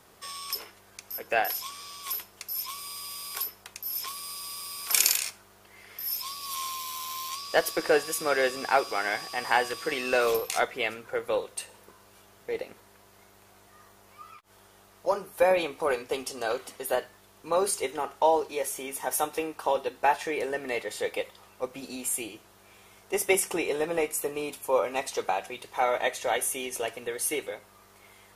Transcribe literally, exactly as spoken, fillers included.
like that. That's because this motor is an outrunner and has a pretty low R P M per volt rating. One very important thing to note is that most, if not all, E S Cs have something called the battery eliminator circuit, or B E C. This basically eliminates the need for an extra battery to power extra I Cs like in the receiver.